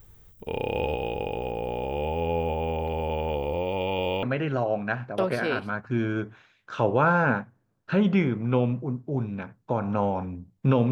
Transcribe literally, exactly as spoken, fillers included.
ไม่ได้ลองนะแต่ว่าแกโอเคอ่านมาคือเขาว่าให้ดื่มนมอุ่นๆน่ะก่อนนอนนม